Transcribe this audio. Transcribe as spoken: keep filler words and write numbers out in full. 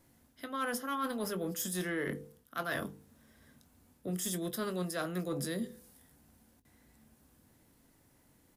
해마를 사랑하는 것을 멈추지를 않아요. 멈추지 못하는 건지 않는 건지.